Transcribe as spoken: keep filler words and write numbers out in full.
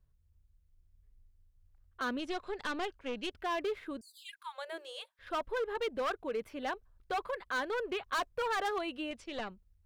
আমি যখন আমার ক্রেডিট কার্ডের সুদ কমানো নিয়ে সফলভাবে দর করেছিলাম তখন আনন্দে আত্মহারা হয়ে গিয়েছিলাম।